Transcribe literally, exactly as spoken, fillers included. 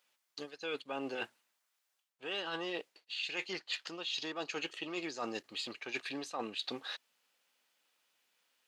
Evet evet ben de. Ve hani Shrek ilk çıktığında Shrek'i ben çocuk filmi gibi zannetmiştim. Çocuk filmi sanmıştım.